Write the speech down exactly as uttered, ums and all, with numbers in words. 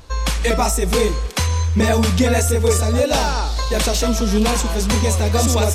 Et pas c'est vrai, mais oui, c'est vrai, ça y est là. Y'a cherché un journal sur Facebook, Instagram, sur